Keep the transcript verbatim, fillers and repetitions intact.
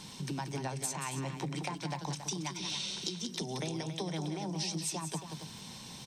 di mal dell'Alzheimer, pubblicato da Cortina Editore. L'autore è un neuroscienziato